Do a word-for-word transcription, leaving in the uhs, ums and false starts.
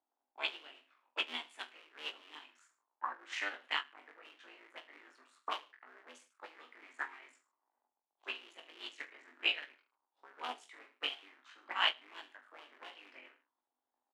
Anyway, it meant something real nice. I was sure of that by the way Trader's Ebenezer spoke and the wistful look in his eyes. Trader's Ebenezer isn't married. He was to have been, and she died a month before the wedding day.